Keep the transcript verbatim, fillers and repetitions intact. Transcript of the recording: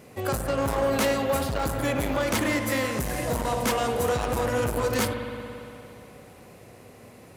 Ca să nu o leu așa că nu-i mai crede. Îmi va pula în gură lor, îl văd